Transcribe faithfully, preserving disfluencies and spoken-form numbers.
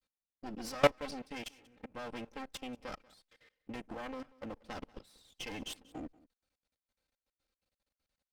The bizarre presentation involving thirteen ducks, an iguana, and a platypus changed the world.